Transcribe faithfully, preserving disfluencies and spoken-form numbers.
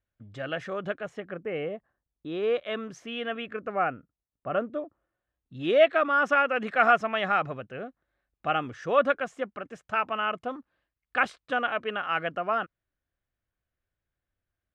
जलशोधकस्य कृते A M C नवीकृतवान्, परन्तु एकमासात् अधिकः समयः अभवत्, परं शोधकस्य प्रतिस्थापनार्थं कश्चन अपि न आगतवान्।